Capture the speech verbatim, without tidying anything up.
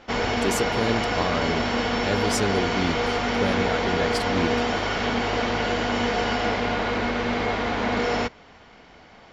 disciplined on every single week, planning out your next week.